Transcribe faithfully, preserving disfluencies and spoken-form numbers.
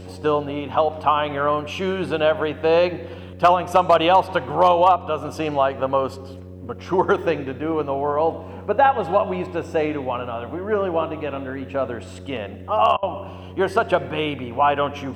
Still need help tying your own shoes and everything. Telling somebody else to grow up doesn't seem like the most mature thing to do in the world. But that was what we used to say to one another. We really wanted to get under each other's skin. Oh, you're such a baby. Why don't you